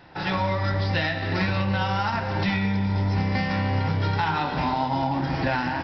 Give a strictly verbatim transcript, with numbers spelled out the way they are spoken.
George, that will not do. I want to die.